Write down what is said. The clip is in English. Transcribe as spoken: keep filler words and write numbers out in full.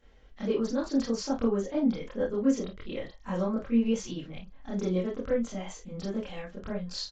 and it was not until supper was ended that the wizard appeared, as on the previous evening, and delivered the princess into the care of the prince.